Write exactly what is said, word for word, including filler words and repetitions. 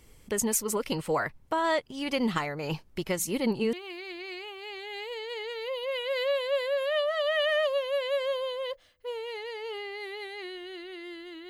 business was looking for. But you didn't hire me because you didn't use